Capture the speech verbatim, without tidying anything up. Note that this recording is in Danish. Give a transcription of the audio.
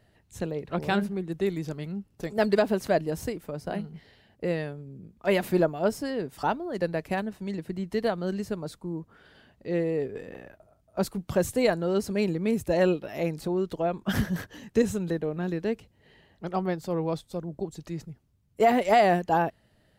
salat. Og kernefamilie, det er ligesom ingen ting. Jamen, det er i hvert fald svært lige at se for sig. Mm. Øhm, og jeg føler mig også fremmed i den der kernefamilie, fordi det der med ligesom at skulle, øh, at skulle præstere noget, som egentlig mest af alt er ens hoveddrøm, det er sådan lidt underligt, ikke? Men omvendt, så er du også så er du god til Disney. Ja, ja, ja. Der er